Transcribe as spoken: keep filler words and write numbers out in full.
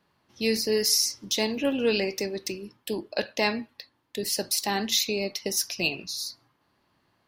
Uses general relativity to attempt to substantiate his claims.